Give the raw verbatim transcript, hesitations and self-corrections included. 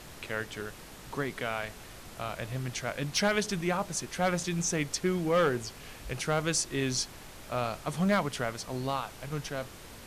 character, great guy. Uh, and him and Travis, and Travis did the opposite. Travis didn't say two words, and Travis is, uh, I've hung out with Travis a lot. I've known Trav